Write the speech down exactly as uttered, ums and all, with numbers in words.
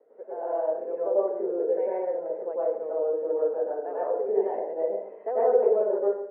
Uh, you know, both to the trainers and the flight controllers who work with us. And that was pretty nice. And that was like one of the first